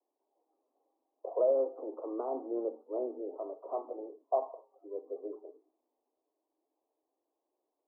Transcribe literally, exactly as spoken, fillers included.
Players can command units ranging from a company up to a division.